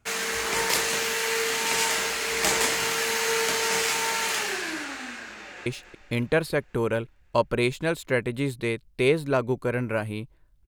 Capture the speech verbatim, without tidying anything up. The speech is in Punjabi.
ਇੰਟਰ ਸੈਕਟੋਰਲ ਆਪਰੇਸ਼ਨਲ ਸਟ੍ਰੈਟੇਜੀਜ਼ ਦੇ ਤੇਜ਼ ਲਾਗੂਕਰਨ ਰਾਹੀਂ